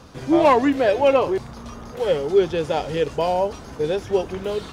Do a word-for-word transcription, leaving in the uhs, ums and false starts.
We want a rematch. What up? Well, we're just out here to ball, because that's what we know.